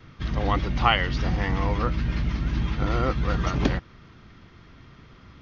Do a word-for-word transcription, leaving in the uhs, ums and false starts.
Don't want the tires to hang over. Uh, right about there.